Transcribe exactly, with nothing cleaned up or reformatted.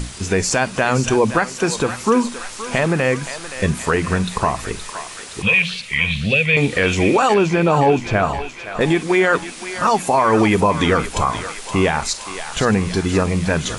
as they sat down to a breakfast of fruit, ham and eggs, and fragrant coffee. This is living as well as in a hotel. And yet we are... How far are we above the earth, Tom? He asked, turning to the young inventor.